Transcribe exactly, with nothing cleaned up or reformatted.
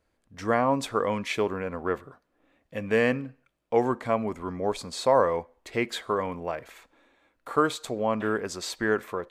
drowns her own children in a river, and then, overcome with remorse and sorrow, takes her own life, cursed to wander as a spirit for a